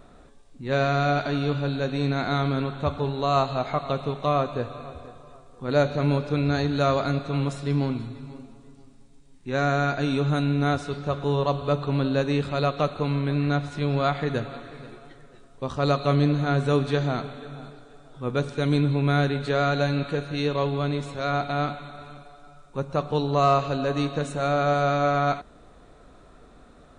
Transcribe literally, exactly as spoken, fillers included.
يا أيها الذين آمنوا اتقوا الله حق تقاته ولا تموتن إلا وأنتم مسلمون. يا أيها الناس اتقوا ربكم الذي خلقكم من نفس واحدة وخلق منها زوجها وبث منهما رجالا كثيرا ونساء واتقوا الله الذي تساءلون